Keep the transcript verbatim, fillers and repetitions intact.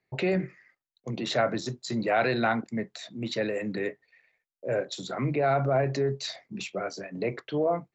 Okay. Und ich habe siebzehn Jahre lang mit Michael Ende äh, zusammengearbeitet. Ich war sein Lektor.